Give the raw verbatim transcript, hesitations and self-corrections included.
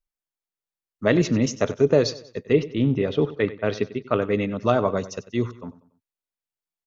Välisminister tõdes, et Eesti-India suhteid pärsib pikale veninud laevakaitsjate juhtum.